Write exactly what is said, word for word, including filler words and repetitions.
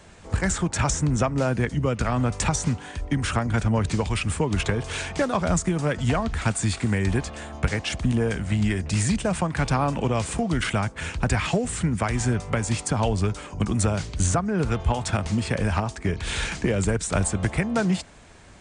Presso-Tassensammler, der über dreihundert Tassen im Schrank hat, haben wir euch die Woche schon vorgestellt. Ja, und auch Erstgeber Jörg hat sich gemeldet. Brettspiele wie Die Siedler von Katan oder Vogelschlag hat er haufenweise bei sich zu Hause. Und unser Sammelreporter Michael Hartke, der selbst als bekennender nicht